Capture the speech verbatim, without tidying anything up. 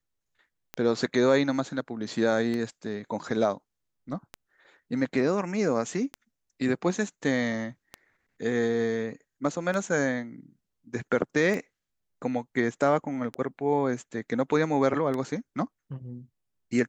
pero se quedó ahí nomás en la publicidad, ahí este, congelado, ¿no? Y me quedé dormido así, y después este, eh, más o menos en- desperté como que estaba con el cuerpo este, que no podía moverlo, algo así, ¿no? Ujú.